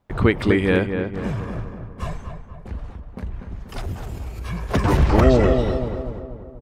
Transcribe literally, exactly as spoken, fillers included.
quickly here. Oh.